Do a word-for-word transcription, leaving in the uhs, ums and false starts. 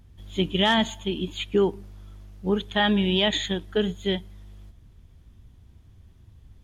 Зегь раасҭа ицәгьоуп. Урҭ амҩа иаша кырӡа